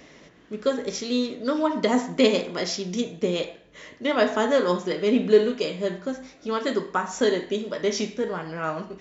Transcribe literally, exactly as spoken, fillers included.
because actually no one does that but she did that. Then my father was like very blur look at her because he wanted to pass her the thing but then she turn one round